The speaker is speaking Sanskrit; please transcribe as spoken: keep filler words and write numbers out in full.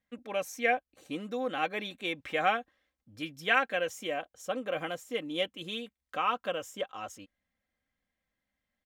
सुल्तान्पुरस्य हिन्दूनागरिकेभ्यः जिज़्याकरस्य सङ्ग्रहणस्य नियतिः काकरस्य आसीत्।